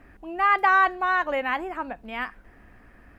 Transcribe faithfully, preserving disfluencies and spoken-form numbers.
มึงหน้าด้านมากเลยนะที่ทำแบบเนี้ย